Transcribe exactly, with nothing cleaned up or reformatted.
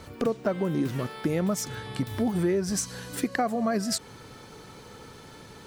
protagonismo a temas que, por vezes, ficavam mais